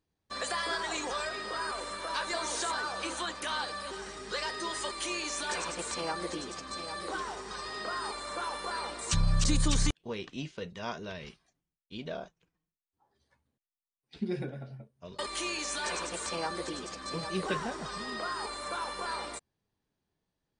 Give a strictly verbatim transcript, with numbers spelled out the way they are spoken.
Wait, E for dot like E dot? On the beat. E for dot.